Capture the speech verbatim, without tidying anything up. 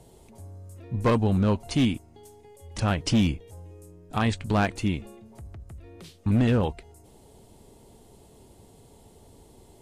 Bubble milk tea. Thai tea. Iced black tea. Milk.